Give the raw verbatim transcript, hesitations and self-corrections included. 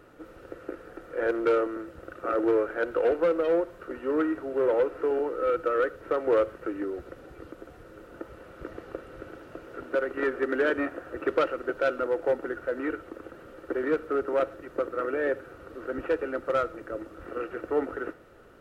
And um, I will hand over now to Yuri, who will also uh, direct some words to you. Дорогие земляне, экипаж орбитального комплекса «Мир» приветствует вас и поздравляет с замечательным праздником, с Рождеством Христа.